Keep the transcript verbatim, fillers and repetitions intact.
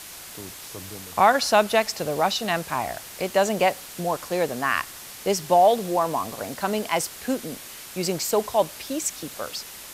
Are subjects to the Russian Empire. It doesn't get more clear than that. This bald warmongering coming as Putin using so-called peacekeepers